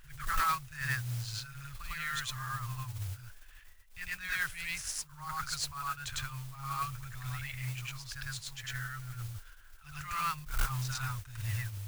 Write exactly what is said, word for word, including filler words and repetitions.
The crowd thins, uh, players are alone. In their faith's raucous monotone, loud with gaudy angels, tinsel cherubim, a drum pounds out the hymn.